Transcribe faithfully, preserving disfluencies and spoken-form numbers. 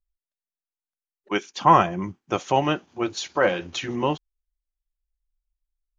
With time, the foment would spread to most